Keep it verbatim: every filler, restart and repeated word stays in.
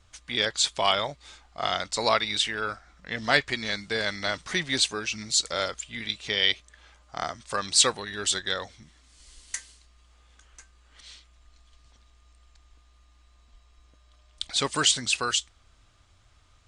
B X file. Uh, it's a lot easier, in my opinion, than uh, previous versions of U D K um, from several years ago. So first things first,